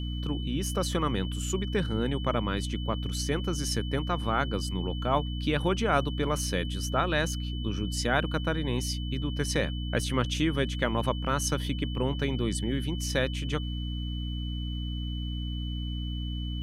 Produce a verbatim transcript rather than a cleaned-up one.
e estacionamento subterrâneo para mais de quatrocentas e setenta vagas no local, que é rodeado pelas sedes da Alesc, do Judiciário Catarinense e do T C E. A estimativa é de que a nova praça fique pronta em dois mil e vinte e sete, de acordo